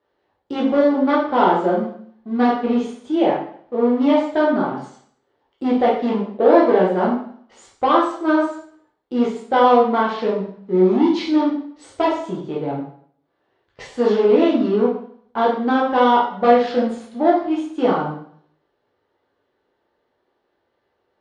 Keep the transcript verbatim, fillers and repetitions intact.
и был наказан на кресте вместо нас, и таким образом спас нас и стал нашим личным спасителем. К сожалению, однако большинство христиан